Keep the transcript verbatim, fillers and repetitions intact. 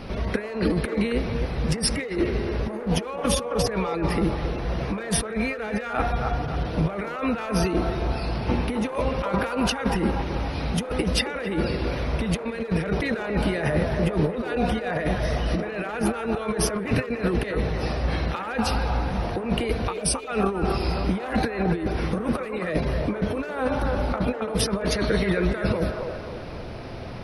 Train रुकेगी जिसके बहुत जोर शोर से मांग थी। मैं स्वर्गीय राजा बलराम दास जी की जो आकांक्षा थी, जो इच्छा रही कि जो मैंने धरती दान किया है, जो भूदान किया है, मेरे राजनांदगांव में सभी ट्रेनें रुके, आज उनकी आशा अनुरूप यह ट्रेन भी रुक रही है। मैं पुनः अपने लोकसभा क्षेत्र की जनता को